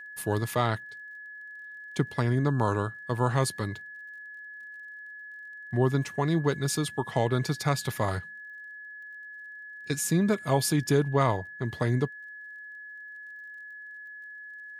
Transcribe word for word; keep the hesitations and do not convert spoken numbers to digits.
for the fact, to planning the murder of her husband. More than twenty witnesses were called in to testify. It seemed that Elsie did well in playing the